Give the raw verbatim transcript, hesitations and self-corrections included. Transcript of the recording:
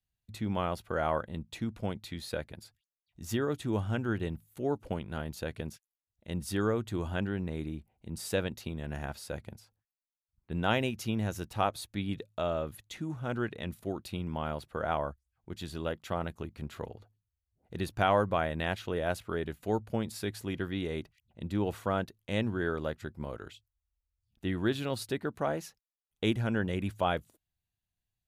two miles per hour in two point two seconds, zero to one hundred in four point nine seconds, and zero to one hundred eighty in seventeen and a half seconds. The nine eighteen has a top speed of two hundred fourteen miles per hour, which is electronically controlled. It is powered by a naturally aspirated four point six liter V eight and dual front and rear electric motors. The original sticker price, eight hundred eighty-five